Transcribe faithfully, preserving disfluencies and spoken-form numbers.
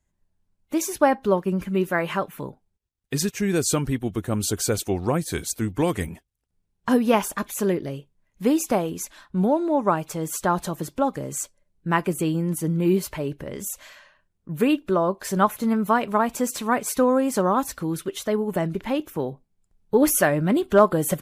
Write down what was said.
This is where blogging can be very helpful. Is it true that some people become successful writers through blogging? Oh yes, absolutely. These days, more and more writers start off as bloggers. Magazines and newspapers read blogs and often invite writers to write stories or articles which they will then be paid for. Also, many bloggers have